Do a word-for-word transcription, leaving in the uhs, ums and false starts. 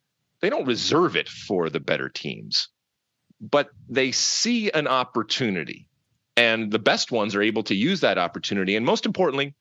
they don't reserve it for the better teams, but they see an opportunity. And the best ones are able to use that opportunity. And most importantly,